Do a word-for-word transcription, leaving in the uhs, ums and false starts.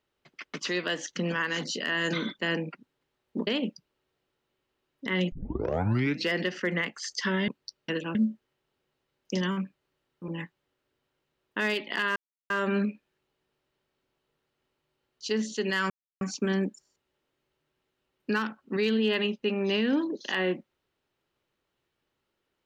the three of us can manage, and then okay. Any agenda for next time? Get it on. You know, from there. All right. Um, just announcements. Not really anything new. I